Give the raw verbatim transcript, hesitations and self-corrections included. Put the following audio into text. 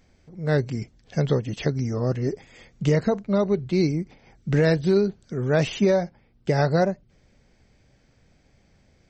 ngagi sansoji chagi yore gekap ngabu di Brazil, Russia, Jagar